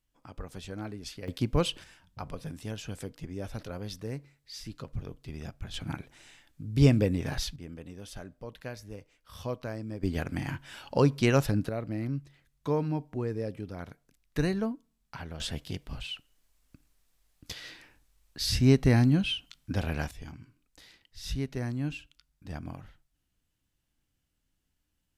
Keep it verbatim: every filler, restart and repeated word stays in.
a profesionales y a equipos a potenciar su efectividad a través de psicoproductividad personal. Bienvenidas, bienvenidos al podcast de J M Villarmea. Hoy quiero centrarme en cómo puede ayudar Trello a los equipos. Siete años de relación, siete años de amor.